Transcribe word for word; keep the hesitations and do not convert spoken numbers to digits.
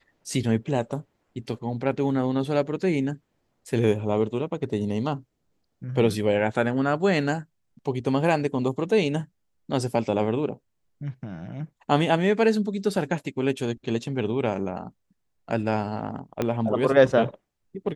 Si no hay plata y toca comprarte una de una sola proteína, se le deja la verdura para que te llene y más. Pero Ujú, si voy a gastar en una buena, un poquito más grande, con dos proteínas, no hace falta la verdura. ujú. A mí, a mí me parece un poquito sarcástico el hecho de que le echen verdura a la, a la, a las A la hamburguesas, hamburguesa. porque, ¿y por